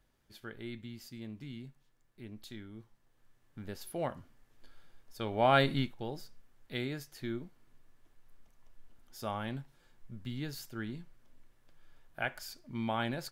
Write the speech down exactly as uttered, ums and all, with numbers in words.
for A, B, C, and D into this form. So y equals A is two, sine B is three, x minus